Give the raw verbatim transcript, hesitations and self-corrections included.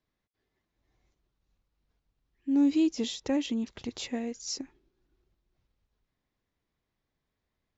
ну видишь даже не включается